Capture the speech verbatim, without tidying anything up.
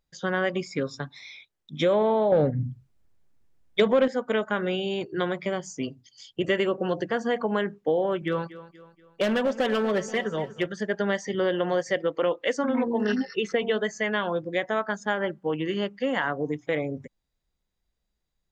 suena deliciosa. Yo, yo por eso creo que a mí no me queda así. Y te digo, como estoy cansada de comer pollo, y a mí me gusta el lomo de cerdo. Yo pensé que tú me decías lo del lomo de cerdo, pero eso mismo comí, hice yo de cena hoy, porque ya estaba cansada del pollo. Y dije, ¿qué hago diferente?